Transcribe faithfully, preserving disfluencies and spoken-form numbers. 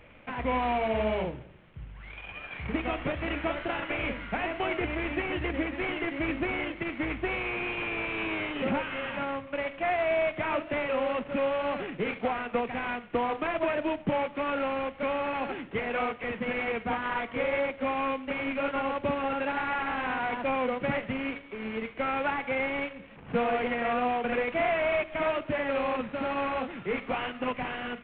Si competir contra mí es muy difícil, difícil, difícil, difícil. Soy el hombre que es cauteloso y cuando canto me vuelvo un poco loco. Quiero que sepa que conmigo no podrá competir con alguien. Soy el hombre que es cauteloso y cuando canto